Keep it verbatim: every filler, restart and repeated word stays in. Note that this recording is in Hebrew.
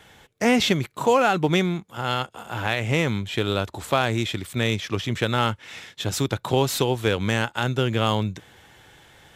שמכל האלבומים ההם של התקופה ההיא שלפני שלושים שנה, שעשו את הקרוס אובר מהאנדרגראונד